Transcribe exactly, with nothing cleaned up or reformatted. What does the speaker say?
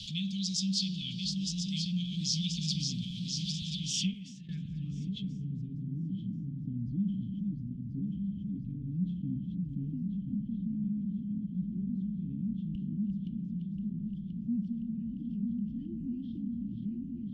Que nem atualização de celular. Eles não tem uma coisinha que eles mudam. Se eu extrair uma lente atualizada hoje, aquela lente que não tinha